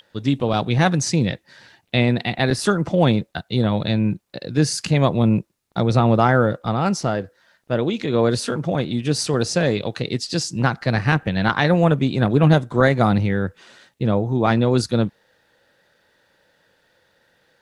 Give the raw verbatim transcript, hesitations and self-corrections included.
Oladipo out. We haven't seen it. And at a certain point, you know, and this came up when I was on with Ira on Onside about a week ago. At a certain point, you just sort of say, okay, it's just not going to happen. And I don't want to be, you know, we don't have Greg on here, you know, who I know is going to